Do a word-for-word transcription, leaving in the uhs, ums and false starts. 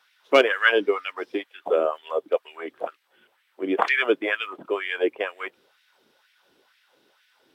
funny, I ran into a number of teachers um, the last couple of weeks, and when you see them at the end of the school year, they can't wait